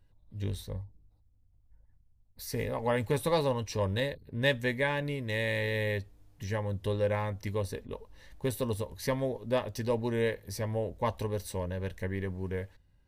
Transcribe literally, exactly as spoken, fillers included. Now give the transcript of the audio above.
giusto? Sì, no, guarda, in questo caso non c'ho né, né vegani né diciamo intolleranti, cose. lo- questo lo so. Siamo, da- ti do pure, siamo quattro persone per capire pure.